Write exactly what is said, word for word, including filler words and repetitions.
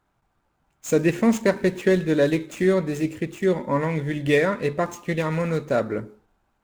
Sa défense perpétuelle de la lecture des écritures en langue vulgaire est particulièrement notable.